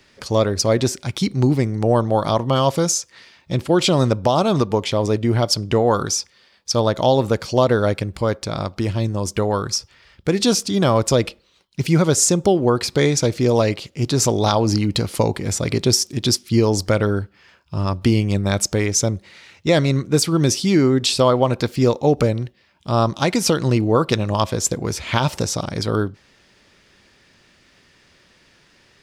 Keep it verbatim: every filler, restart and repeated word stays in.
clutter. So I just, I keep moving more and more out of my office. And fortunately, in the bottom of the bookshelves, I do have some doors. So like all of the clutter I can put uh, behind those doors. But it just, you know, it's like, if you have a simple workspace, I feel like it just allows you to focus. Like it just, it just feels better uh, being in that space. And yeah, I mean, this room is huge, so I want it to feel open. Um, I could certainly work in an office that was half the size or